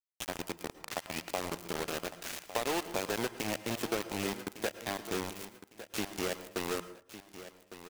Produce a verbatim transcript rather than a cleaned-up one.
but also they're looking at integrating the out of G P S for your